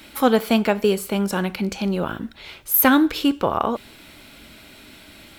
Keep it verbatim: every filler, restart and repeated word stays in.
To think of these things on a continuum. Some people